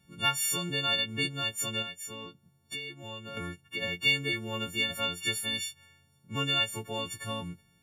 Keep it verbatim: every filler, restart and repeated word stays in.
That's Sunday night at midnight, Sunday night, so day one, or yeah, game day one of the N F L is just finished. Monday Night Football to come.